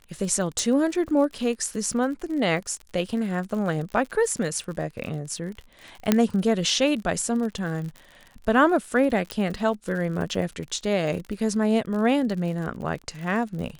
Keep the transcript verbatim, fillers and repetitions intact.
If they sell two hundred more cakes this month and next, they can have the lamp by Christmas, Rebecca answered, and they can get a shade by summertime. But I'm afraid I can't help very much after today, because my Aunt Miranda may not like to have me.